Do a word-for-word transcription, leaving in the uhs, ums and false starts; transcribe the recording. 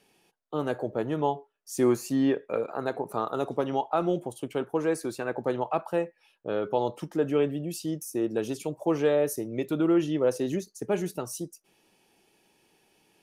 un accompagnement, c'est aussi euh, un, enfin, un accompagnement amont pour structurer le projet, c'est aussi un accompagnement après, euh, pendant toute la durée de vie du site, c'est de la gestion de projet, c'est une méthodologie, voilà, c'est juste, c'est pas juste un site.